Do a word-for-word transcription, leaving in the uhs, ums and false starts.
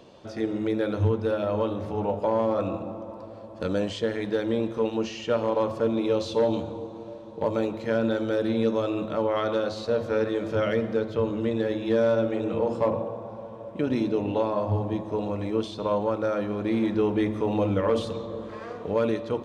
من الهدى والفرقان، فمن شهد منكم الشهر فليصم، ومن كان مريضا أو على سفر فعدة من أيام أخر، يريد الله بكم اليسر ولا يريد بكم العسر ولتكملوا